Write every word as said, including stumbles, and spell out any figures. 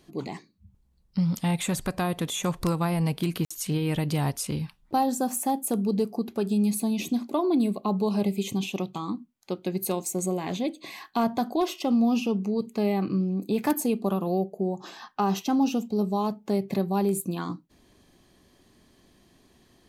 буде. А якщо спитають, от що впливає на кількість цієї радіації? Перш за все, це буде кут падіння сонячних променів або географічна широта. Тобто від цього все залежить. А також ще може бути, яка це є пора року, а ще може впливати тривалість дня.